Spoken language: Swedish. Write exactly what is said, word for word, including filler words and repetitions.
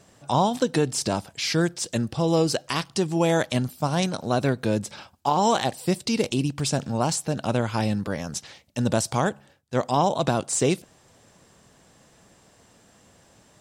All the good stuff, shirts and polos, activewear and fine leather goods, all at fifty to eighty percent less than other high-end brands. And the best part? They're all about safe.